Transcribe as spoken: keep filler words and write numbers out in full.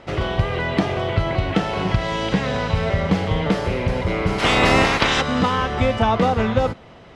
My guitar, but I love